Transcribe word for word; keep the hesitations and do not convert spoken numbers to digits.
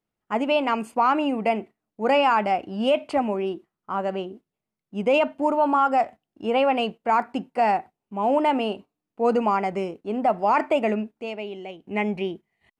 அதுவே நாம் சுவாமியுடன் உரையாட ஏற்ற மொழி. ஆகவே இதயபூர்வமாக இறைவனை பிரார்த்திக்க மௌனமே போதுமானது. எந்த வார்த்தைகளும் தேவையில்லை. நன்றி.